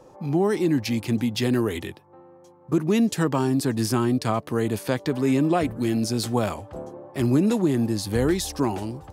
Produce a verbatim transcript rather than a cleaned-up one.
more energy can be generated. But wind turbines are designed to operate effectively in light winds as well. And when the wind is very strong